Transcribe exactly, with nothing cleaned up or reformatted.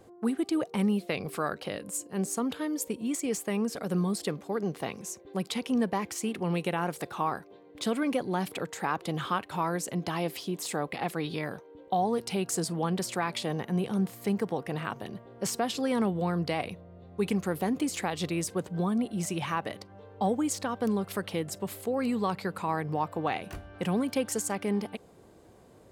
We would do anything for our kids, and sometimes the easiest things are the most important things, like checking the back seat when we get out of the car. Children get left or trapped in hot cars and die of heat stroke every year. All it takes is one distraction and the unthinkable can happen, especially on a warm day. We can prevent these tragedies with one easy habit. Always stop and look for kids before you lock your car and walk away. It only takes a second.